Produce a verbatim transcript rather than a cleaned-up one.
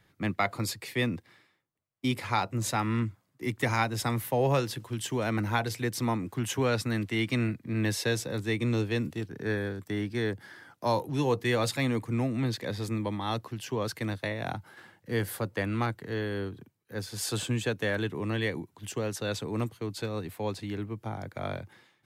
men bare konsekvent ikke har den samme, ikke det har det samme forhold til kultur, at man har det lidt som om kultur er sådan en, det er ikke en necess, altså det er ikke nødvendigt, øh, det er ikke, og udover det er også rent økonomisk, altså sådan, hvor meget kultur også genererer øh, for Danmark, øh, altså så synes jeg, det er lidt underligt, at kultur altid er så underprioriteret i forhold til hjælpepakker,